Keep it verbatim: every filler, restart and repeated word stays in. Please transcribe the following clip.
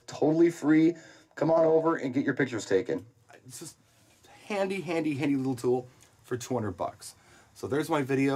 Totally free. Come on over and get your pictures taken. It's just handy, handy, handy little tool for two hundred bucks. So there's my video.